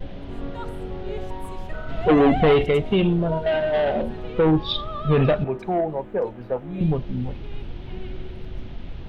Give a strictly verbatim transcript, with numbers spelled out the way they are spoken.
Ừ, thấy cái phim uh, câu huyền thoại mùa thu nó kiểu giống như một một